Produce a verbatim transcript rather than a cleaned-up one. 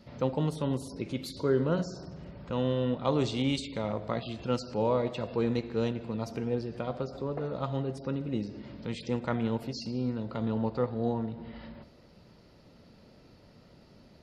Então, como somos equipes co-irmãs, então a logística, a parte de transporte, apoio mecânico, nas primeiras etapas, toda a Honda disponibiliza. Então, a gente tem um caminhão oficina, um caminhão motorhome.